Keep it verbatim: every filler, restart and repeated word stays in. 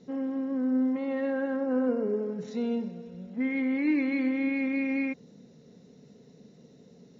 من سجيل